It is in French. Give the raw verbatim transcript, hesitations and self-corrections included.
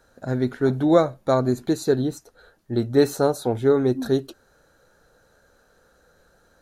Avec le doigt par des spécialistes, les dessins sont géométriques.